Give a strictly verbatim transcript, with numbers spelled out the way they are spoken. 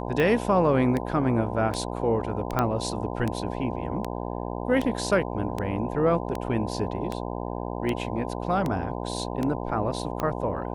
The day following the coming of Vascour to the palace of the Prince of Hevium, great excitement reigned throughout the Twin Cities, reaching its climax in the Palace of Carthoris.